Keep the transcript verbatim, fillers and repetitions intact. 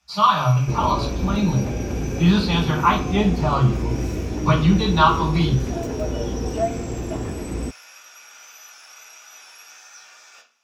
Scion, and tell us plainly. Jesus answered, I did tell you, but you did not believe.